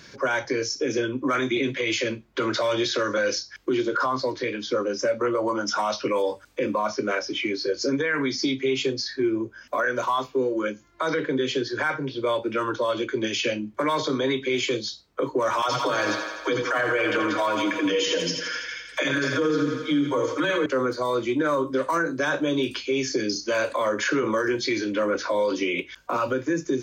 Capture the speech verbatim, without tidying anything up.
practice is in running the inpatient dermatology service, which is a consultative service at Brigham Women's Hospital in Boston, Massachusetts. And there we see patients who are in the hospital with other conditions who happen to develop a dermatologic condition, but also many patients who are hospitalized with primary dermatology conditions. And as those of you who are familiar with dermatology know, there aren't that many cases that are true emergencies in dermatology. Uh, but this